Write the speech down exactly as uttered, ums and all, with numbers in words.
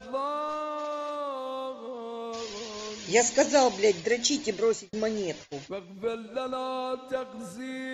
Я сказал, блядь, дрочить и бросить монетку.